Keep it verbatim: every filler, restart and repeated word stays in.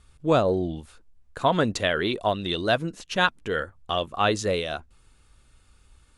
twelve. Commentary on the eleventh chapter of Isaiah.